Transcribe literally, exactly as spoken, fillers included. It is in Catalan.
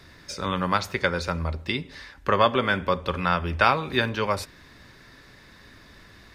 En l'onomàstica de Sant Martí, probablement pot tornar vital i enjogassat.